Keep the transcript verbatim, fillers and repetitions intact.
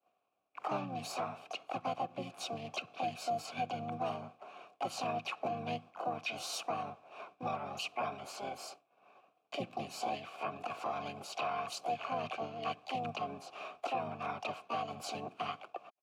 Calm me soft, the weather beats me to places hidden well. The search will make gorgeous swell, morrow's promises. Keep me safe from the falling stars, they hurtle like kingdoms thrown out of balancing act.